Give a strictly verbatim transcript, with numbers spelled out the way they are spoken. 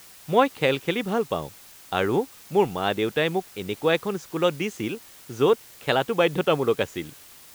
মই খেল খেলি ভাল পাওঁ আৰু মোৰ মা-দেউতাই মোক এনেকুৱা এখন স্কুলত দিছিল য'ত খেলাটো বাধ্যতামূলক আছিল